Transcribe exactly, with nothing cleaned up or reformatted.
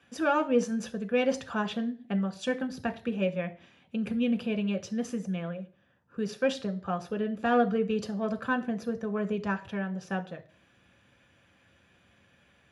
These were all reasons for the greatest caution and most circumspect behavior in communicating it to Missus Maylie, whose first impulse would infallibly be to hold a conference with the worthy doctor on the subject.